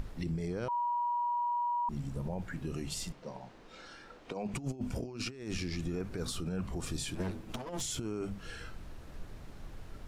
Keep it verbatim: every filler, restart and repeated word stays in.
les meilleurs. Évidemment, plus de réussite dans, dans tous vos projets, je, je dirais personnels, professionnels, dans ce,